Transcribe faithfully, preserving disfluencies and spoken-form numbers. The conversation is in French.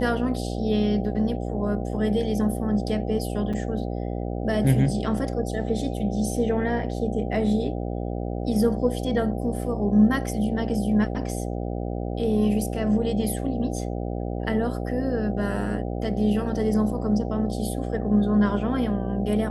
d'argent qui est donné pour, euh, pour aider les enfants handicapés, ce genre de choses, bah tu te dis, Mhm. en fait, quand tu réfléchis, tu te dis, ces gens-là qui étaient âgés, ils ont profité d'un confort au max du max du max, et jusqu'à voler des sous limite, alors que euh, bah t'as des gens, t'as des enfants comme ça par exemple qui souffrent et qui ont besoin d'argent et on galère